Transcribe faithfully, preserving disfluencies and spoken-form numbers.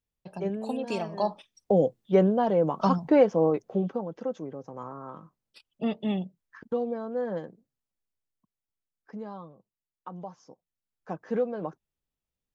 약간 코미디 이런 옛날, 거? 어, 옛날에 막 어, 학교에서 공포 영화 틀어주고 이러잖아. 응, 응. 그러면은 그냥 안 봤어. 그러니까 그러면 막